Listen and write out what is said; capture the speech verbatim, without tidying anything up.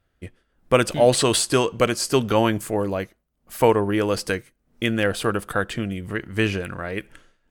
but it's mm. also still, but it's still going for like photorealistic in their sort of cartoony v- vision, right?